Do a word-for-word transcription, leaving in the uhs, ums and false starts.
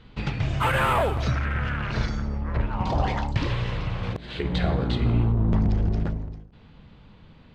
Oh no! Fatality.